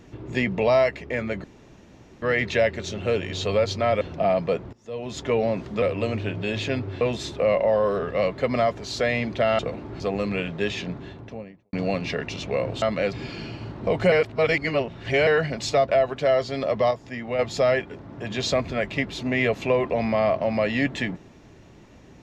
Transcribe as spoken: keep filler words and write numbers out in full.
the black and the gray jackets and hoodies. So that's not a, uh, but those go on the limited edition. Those uh, are uh, coming out the same time. So it's a limited edition twenty twenty-one shirts as well. So I'm as okay, but I give a here and stop advertising about the website. It's just something that keeps me afloat on my on my YouTube